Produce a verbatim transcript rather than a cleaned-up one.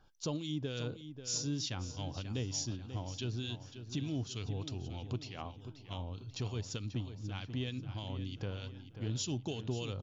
中医的思想哦很类似哦，就是金木水火土哦不调哦就会生病，哪边哦你的元素过多了